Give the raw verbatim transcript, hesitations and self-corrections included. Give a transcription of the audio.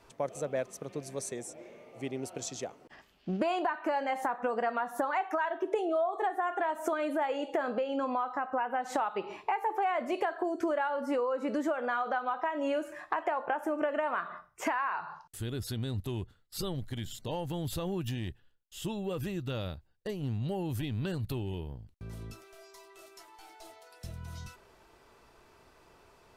Portas abertas para todos vocês virem nos prestigiar. Bem bacana essa programação. É claro que tem outras atrações aí também no Mooca Plaza Shopping. Essa foi a dica cultural de hoje do Jornal da Mooca News. Até o próximo programa. Tchau! Oferecimento São Cristóvão Saúde. Sua vida em movimento.